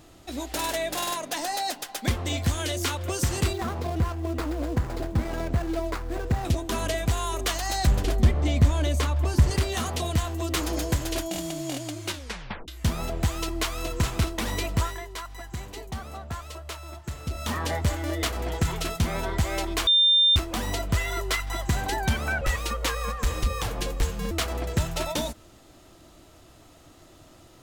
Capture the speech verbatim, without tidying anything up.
फुकारे मार दे मिट्टी खाने सब सिरिया तो नप दूं बिना गल्लों फिर दे फुकारे मार दे मिट्टी खाने सब सिरिया तो नप दूं